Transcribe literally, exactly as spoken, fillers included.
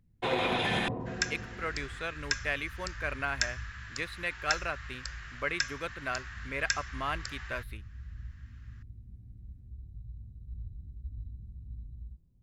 ਇੱਕ ਪ੍ਰੋਡਿਊਸਰ ਨੂੰ ਟੈਲੀਫੋਨ ਕਰਨਾ ਹੈ ਜਿਸ ਨੇ ਕੱਲ੍ਹ ਰਾਤੀਂ ਬੜੀ ਜੁਗਤ ਨਾਲ ਮੇਰਾ ਅਪਮਾਨ ਕੀਤਾ ਸੀ.